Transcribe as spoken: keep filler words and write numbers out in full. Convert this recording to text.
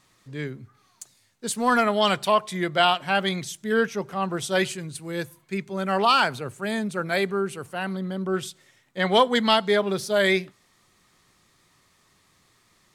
do. This morning I want to talk to you about having spiritual conversations with people in our lives, our friends, our neighbors, our family members, and what we might be able to say